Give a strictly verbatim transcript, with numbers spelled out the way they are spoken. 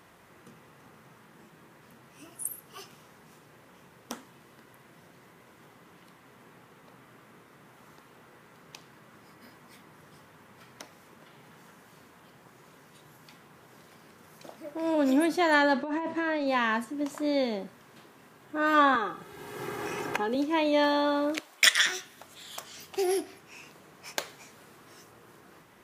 哦，你会下来了，不害怕呀，是不是？啊，好厉害哟！